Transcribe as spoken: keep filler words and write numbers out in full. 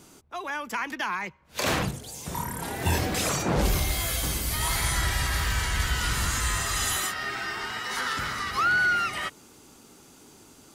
Oh well, time to die.